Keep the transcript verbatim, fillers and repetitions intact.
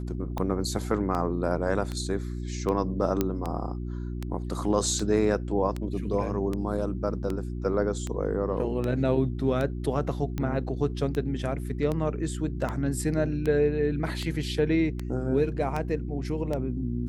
كنت ب- كنا بنسافر مع العيلة في الصيف في الشنط بقى اللي ما ما بتخلصش ديت، وقطمة الظهر شغلانه والمية الباردة اللي في التلاجة الصغيرة و... شغلانه وانتوا هات وهات اخوك مم. معاك وخد شنطه مش عارف ايه، يا نهار اسود ده احنا نسينا ال- المحشي في الشاليه، آه. وارجع هات الم- وشغله